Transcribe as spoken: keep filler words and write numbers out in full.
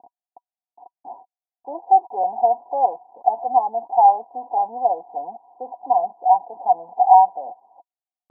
This had been her first economic policy formulation six months after coming to office.